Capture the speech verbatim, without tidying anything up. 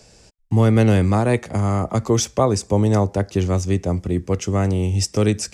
Moje meno je Marek a ako už Pali spomínal, taktiež vás vítam pri počúvaní historických